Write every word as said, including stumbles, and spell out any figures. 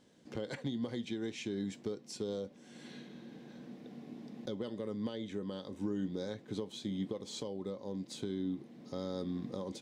any major issues, but uh, we haven't got a major amount of room there because obviously you've got to solder onto um, onto